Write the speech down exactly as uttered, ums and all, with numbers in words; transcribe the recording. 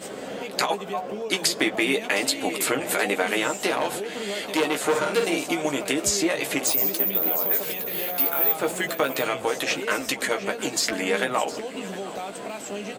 Taucht X B B eins Punkt fünf eine Variante auf, die eine vorhandene Immunität sehr effizient überläuft, die alle verfügbaren therapeutischen Antikörper ins Leere laufen.